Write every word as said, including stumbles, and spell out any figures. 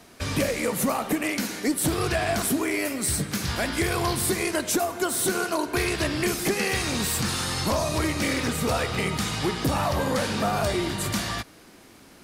Day of reckoning into their winds, and you will see the Joker soon will be the new kings. All we need is lightning with power and might.